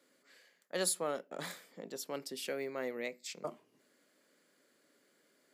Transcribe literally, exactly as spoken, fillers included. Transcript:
I just want I just want to show you my reaction. Oh.